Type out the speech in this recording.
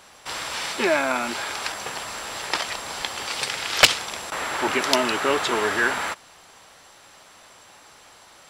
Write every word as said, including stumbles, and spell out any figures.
And we'll get one of the goats over here.